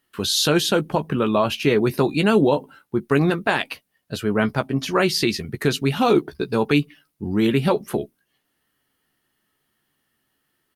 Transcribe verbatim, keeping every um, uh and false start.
was so, so popular last year, we thought, you know what, we bring them back as we ramp up into race season because we hope that they'll be really helpful.